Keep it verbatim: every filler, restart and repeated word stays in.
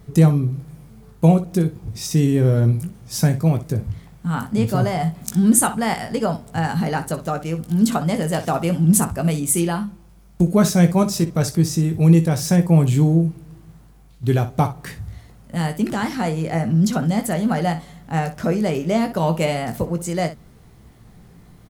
Le terme ponte, c'est euh, cinquante. 啊，呢個咧五十咧，呢個誒係啦，就代表五旬咧就就代表五十咁嘅意思啦。Pourquoi cinquante? C'est parce que c'est on est à cinquante jours de la Pâque. 誒點解係誒五旬咧？就係因為咧誒距離呢一個嘅復活節咧